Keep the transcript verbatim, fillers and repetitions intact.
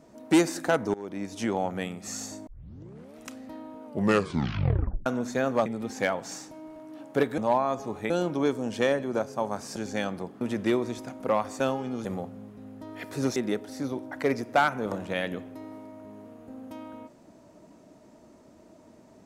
pescadores de homens. O mestre anunciando a vinda dos céus, pregando nós o reino do evangelho da salvação, dizendo: o de Deus está próximo e nos amou. É preciso ele, é preciso acreditar no evangelho.